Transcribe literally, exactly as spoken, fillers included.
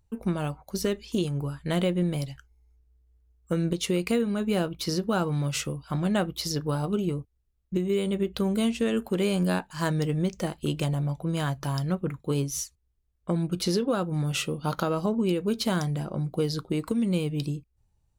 kumara kukuza ebihingwa nari ebimera. Omu bicweka ebimwe bya bukizi bwa bumosho hamwe na bukizi bwa buryo bibire nibitunga enshuro erikurenga aha milimita igana makumi ataano buri kwezi. Omu bukizi bwa bumosho hakabaho obwire bw'ekyanda omu kwezi kwa ikumi n'ebiri